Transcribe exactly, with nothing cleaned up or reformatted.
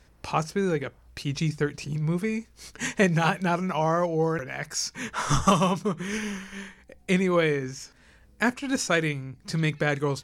possibly like a P G thirteen movie and not not an R or an X. um, anyways, after deciding to make Bad Girls